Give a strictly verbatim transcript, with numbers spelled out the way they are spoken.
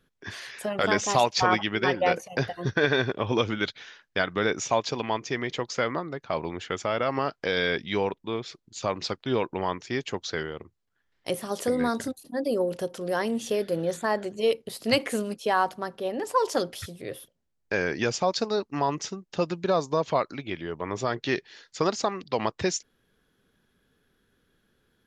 Öyle Sarımsak salçalı gibi karşılaştırmalar değil de gerçekten. olabilir. Yani böyle salçalı mantı yemeyi çok sevmem de kavrulmuş vesaire ama e, yoğurtlu, sarımsaklı yoğurtlu mantıyı çok seviyorum. E, salçalı Kesinlikle. mantının üstüne de yoğurt atılıyor. Aynı şeye dönüyor. Sadece üstüne kızmış yağ atmak yerine salçalı pişiriyorsun. E, ya salçalı mantının tadı biraz daha farklı geliyor bana. Sanki sanırsam domates